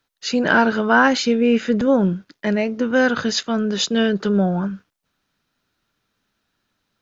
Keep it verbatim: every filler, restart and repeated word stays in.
Syn argewaasje wie ferdwûn en ek de wurgers fan de sneontemoarn.